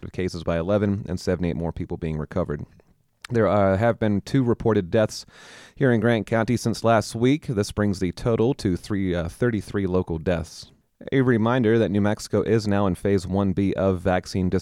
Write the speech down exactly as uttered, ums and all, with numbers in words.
cases by eleven and seventy-eight more people being recovered. There uh, have been two reported deaths here in Grant County since last week. This brings the total to three, uh, thirty-three local deaths. A reminder that New Mexico is now in Phase one B of vaccine distribution.